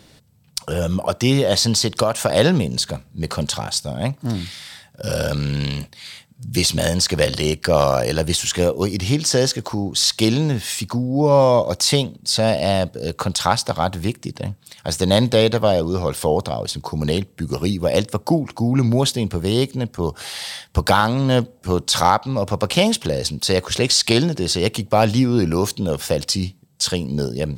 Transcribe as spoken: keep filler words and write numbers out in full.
Øhm, og det er sådan set godt for alle mennesker med kontraster, ikke? Mm. Øhm, hvis maden skal være lækker, eller hvis du skal i det hele taget skal kunne skelne figurer og ting, så er øh, kontraster ret vigtigt, ikke? Altså den anden dag, der var jeg ude og holde foredrag i sådan kommunalt byggeri, hvor alt var gult, gule mursten på væggene, på, på gangene, på trappen og på parkeringspladsen, så jeg kunne slet ikke skelne det, så jeg gik bare livet i luften og faldt ti trin ned. Jamen,